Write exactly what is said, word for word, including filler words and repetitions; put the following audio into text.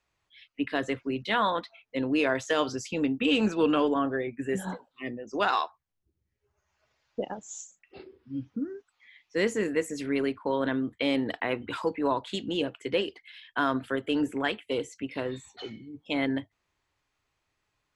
Because if we don't, then we ourselves as human beings will no longer exist yeah. in time as well. Yes. Mm-hmm. So this is this is really cool, and I'm and I hope you all keep me up to date um, for things like this, because you can